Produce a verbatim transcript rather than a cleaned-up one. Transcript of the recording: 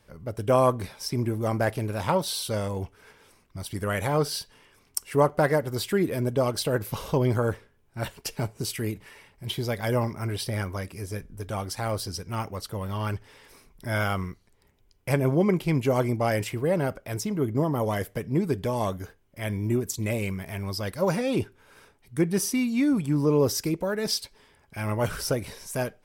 but the dog seemed to have gone back into the house, so must be the right house. She walked back out to the street, and the dog started following her uh, down the street. And she's like, I don't understand. Like, is it the dog's house? Is it not? What's going on? Um, and a woman came jogging by, and she ran up and seemed to ignore my wife, but knew the dog and knew its name and was like, oh, hey, good to see you, you little escape artist. And my wife was like, is that